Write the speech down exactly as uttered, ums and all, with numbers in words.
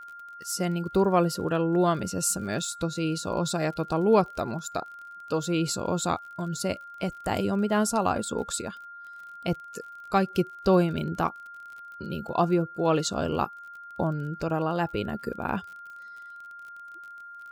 sen niin kuin turvallisuuden luomisessa myös tosi iso osa ja tota luottamusta tosi iso osa on se, että ei ole mitään salaisuuksia. Että kaikki toiminta niin kuin aviopuolisoilla on todella läpinäkyvää.